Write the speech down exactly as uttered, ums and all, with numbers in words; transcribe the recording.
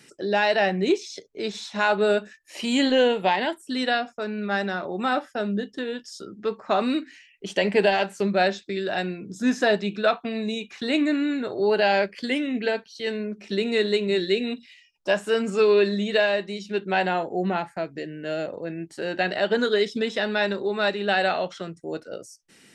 leider nicht. Ich habe viele Weihnachtslieder von meiner Oma vermittelt bekommen. Ich denke da zum Beispiel an Süßer die Glocken nie klingen oder Klingenglöckchen, Klingelingeling. Das sind so Lieder, die ich mit meiner Oma verbinde. Und äh, dann erinnere ich mich an meine Oma, die leider auch schon tot ist.